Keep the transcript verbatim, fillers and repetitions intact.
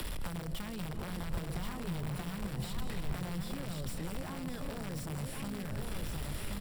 On the journey when the valiant vanish, and our heroes lay on their oars in fear.